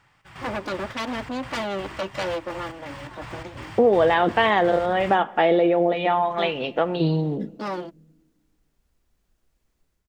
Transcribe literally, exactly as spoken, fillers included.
ปกติลูกค้านัดนี่ไปไปไกลประมาณไหนอะคะคุณลิงโอ้แล้วแต่เลยแบบไประยองระยองอะไรอย่างงี้ก็มีอืม